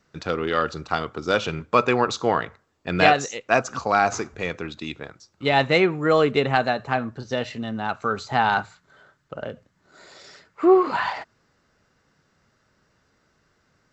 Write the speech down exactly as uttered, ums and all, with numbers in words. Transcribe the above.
in total yards and time of possession, but they weren't scoring. And that's yeah, it, that's classic Panthers defense. Yeah, they really did have that time of possession in that first half. But, whew.